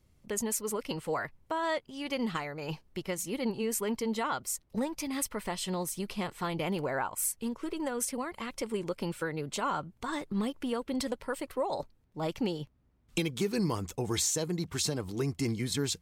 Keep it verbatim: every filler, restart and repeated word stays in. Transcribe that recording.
business was looking for. But you didn't hire me because you didn't use LinkedIn Jobs. LinkedIn has professionals you can't find anywhere else, including those who aren't actively looking for a new job, but might be open to the perfect role, like me. In a given month, over seventy percent of LinkedIn users